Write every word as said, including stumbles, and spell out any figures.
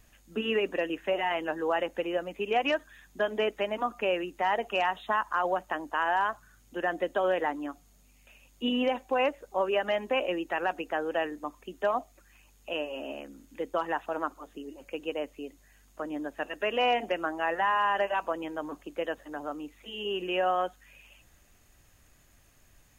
vive y prolifera en los lugares peridomiciliarios, donde tenemos que evitar que haya agua estancada durante todo el año. Y después, obviamente, evitar la picadura del mosquito eh, de todas las formas posibles. ¿Qué quiere decir? Poniéndose repelente, manga larga, poniendo mosquiteros en los domicilios.